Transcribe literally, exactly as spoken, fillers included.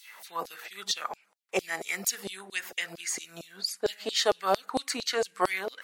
for the future. In an interview with N B C News, Lakeisha Burke, who teaches Braille